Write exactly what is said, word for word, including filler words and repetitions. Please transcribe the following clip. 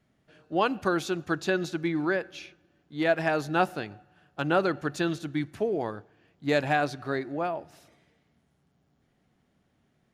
One person pretends to be rich, yet has nothing. Another pretends to be poor, yet has great wealth.